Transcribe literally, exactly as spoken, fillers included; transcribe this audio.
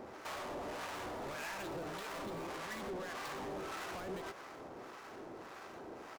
But that is a little redirection by McDonald.